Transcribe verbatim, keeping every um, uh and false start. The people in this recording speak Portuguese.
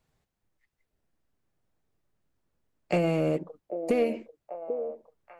É T.